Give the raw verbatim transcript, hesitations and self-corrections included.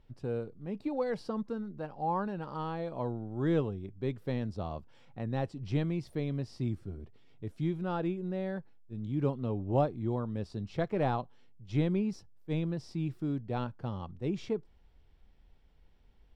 to make you wear something that Arn and I are really big fans of, and that's Jimmy's Famous Seafood. If you've not eaten there, then you don't know what you're missing. Check it out, jimmys famous seafood dot com. They ship